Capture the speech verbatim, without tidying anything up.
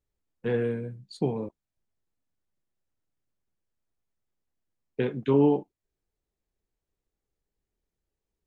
えー、そうなえ、どう、